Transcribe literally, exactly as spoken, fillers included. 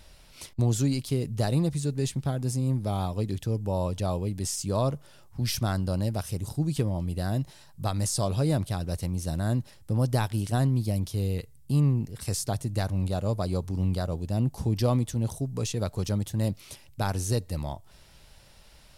موضوعی که در این اپیزود بهش میپردازیم و آقای دکتر با جوابای بسیار هوشمندانه و خیلی خوبی که ما میدن و مثالهایی هم که البته میزنن به ما دقیقاً میگن که این خصلت درونگرا و یا برونگرا بودن کجا میتونه خوب باشه و کجا میتونه بر ضد ما